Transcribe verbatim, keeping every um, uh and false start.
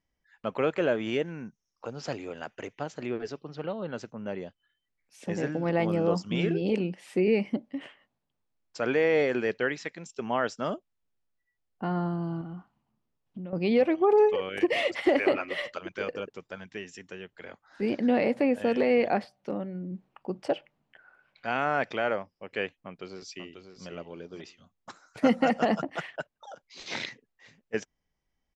Me acuerdo que la vi en... ¿Cuándo salió? ¿En la prepa salió eso, Consuelo, o en la secundaria? ¿Es Salió como el el, como año el dos dos mil? mil sí. Sale el de thirty Seconds to Mars, ¿no? Ah, no que yo No, recuerde. estoy, estoy hablando totalmente de otra, totalmente distinta, yo creo. Sí, no, esta que sale Eh, Ashton Kutcher. ah, claro, ok. Entonces sí, Entonces me la sí, volé durísimo. Es